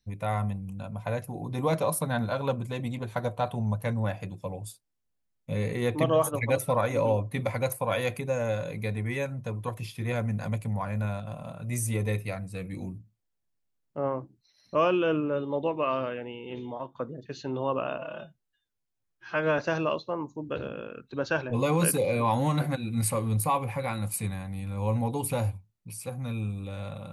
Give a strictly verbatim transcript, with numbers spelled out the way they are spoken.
بتاع من محلات، ودلوقتي اصلا يعني الاغلب بتلاقي بيجيب الحاجه بتاعته من مكان واحد وخلاص. آه، هي بتبقى مرة بس واحدة حاجات وخلاص. فرعيه، اه مم. بتبقى حاجات فرعيه كده جانبيا، انت بتروح تشتريها من اماكن معينه، آه، دي الزيادات يعني زي ما بيقولوا. اه هو ال- ال- الموضوع بقى يعني معقد، يعني تحس ان هو بقى حاجة سهلة اصلا، المفروض بقى تبقى سهلة، يعني والله ما بص، بقتش آه، عموما احنا اللي نص- بنصعب الحاجه على نفسنا، يعني هو الموضوع سهل بس احنا